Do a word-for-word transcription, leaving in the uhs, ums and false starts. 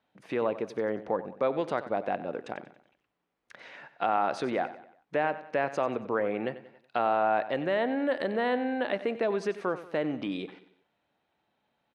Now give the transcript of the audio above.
feel like it's very important, but we'll talk about that another time. Uh, so yeah, that that's on the brain. Uh, and then and then I think that was it for Effendi.